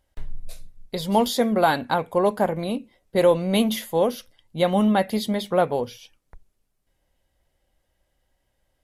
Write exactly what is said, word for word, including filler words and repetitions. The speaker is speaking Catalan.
És molt semblant al color carmí però menys fosc i amb un matís més blavós.